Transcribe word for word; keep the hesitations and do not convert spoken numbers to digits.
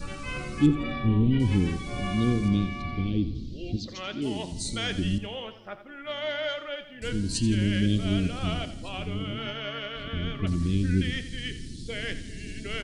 If Noirot had no map to guide him, his experience would be to see no matter what happens, and remain with him.